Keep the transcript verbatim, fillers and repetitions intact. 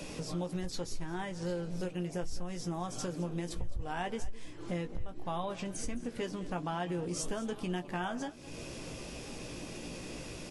os movimentos sociais, as organizações nossas, movimentos populares, é, pela qual a gente sempre fez um trabalho estando aqui na casa.